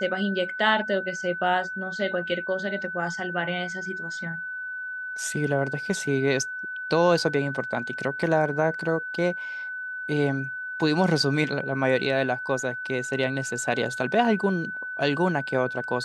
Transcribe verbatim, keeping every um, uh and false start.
sepas inyectarte o que sepas, no sé, cualquier cosa que te pueda salvar en esa situación. Sí, la verdad es que sí, es, todo eso es bien importante y creo que la verdad creo que em, pudimos resumir la, la mayoría de las cosas que serían necesarias, tal vez algún, alguna que otra cosa.